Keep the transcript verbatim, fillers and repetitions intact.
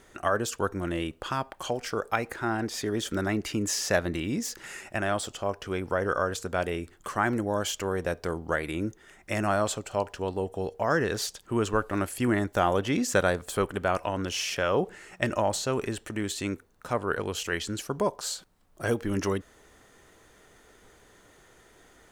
an artist working on a pop culture icon series from the nineteen seventies. And I also talked to a writer-artist about a crime noir story that they're writing. And I also talked to a local artist who has worked on a few anthologies that I've spoken about on the show, and also is producing cover illustrations for books. I hope you enjoyed.